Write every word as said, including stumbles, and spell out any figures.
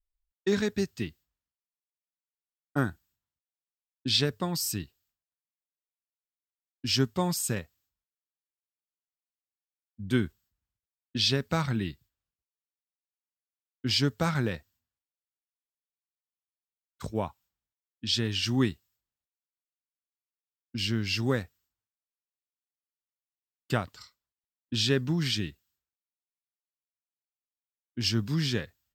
et répétez. un. J'ai pensé. Je pensais. deux. J'ai parlé. Je parlais. trois. J'ai joué. Je jouais. quatre. J'ai bougé. Je bougeais.